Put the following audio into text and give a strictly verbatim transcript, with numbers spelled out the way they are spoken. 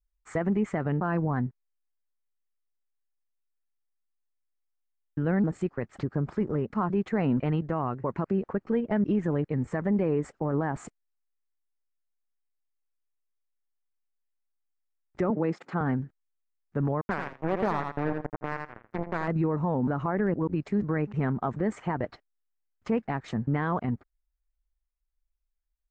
seventy-seven by one. Learn the secrets to completely potty train any dog or puppy quickly and easily in seven days or less. Don't waste time. The more inside your home, the harder it will be to break him of this habit. Take action now and